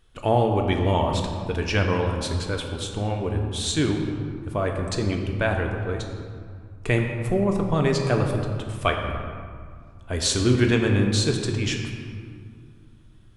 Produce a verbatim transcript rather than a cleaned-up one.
All would be lost, that a general and successful storm would ensue if I continued to batter the place, came forth upon his elephant to fight me. I saluted him and insisted he should